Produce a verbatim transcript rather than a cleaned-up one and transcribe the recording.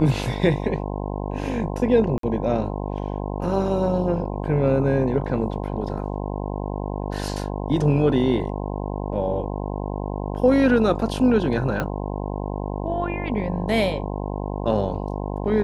특이한 동물이다. 아, 그러면은 이렇게 한번 좁혀보자. 이 동물이 어 포유류나 파충류 중에 하나야? 포유류인데 어 포유류